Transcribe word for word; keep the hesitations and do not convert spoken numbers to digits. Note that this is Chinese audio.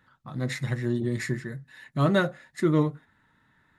啊，那是它是一个市值。然后呢，这个